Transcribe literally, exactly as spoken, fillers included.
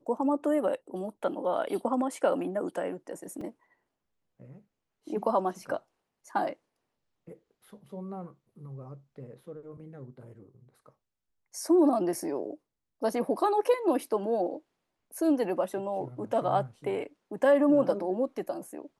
横浜といえば思ったのが、横浜市歌がみんな歌えるってやつですね。え横浜市歌。はい。え、そ、そんなのがあって、それをみんなが歌えるんですか？そうなんですよ。私、他の県の人も住んでる場所の知らない、知歌があらっない、知らない。て、歌えるもんだとなる、思ってたんですよ。